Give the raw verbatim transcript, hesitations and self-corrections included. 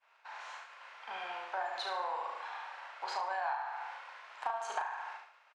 嗯，不然就无所谓了，放弃吧。